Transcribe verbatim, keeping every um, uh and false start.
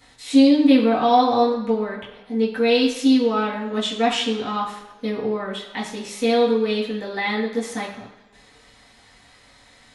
Soon they were all on board, and the grey sea water was rushing off their oars as they sailed away from the land of the Cyclops.